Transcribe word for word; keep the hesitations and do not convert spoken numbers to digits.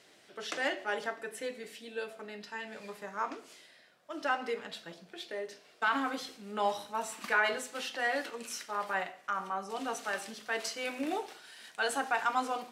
bestellt, weil ich habe gezählt, wie viele von den Teilen wir ungefähr haben. Und dann dementsprechend bestellt. Dann habe ich noch was Geiles bestellt und zwar bei Amazon. Das war jetzt nicht bei Temu, weil es hat bei Amazon